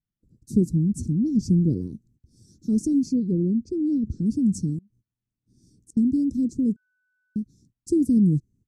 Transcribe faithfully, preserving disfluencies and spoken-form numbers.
是从墙外伸过来，好像是有人正要爬上墙。墙边开出了，就在女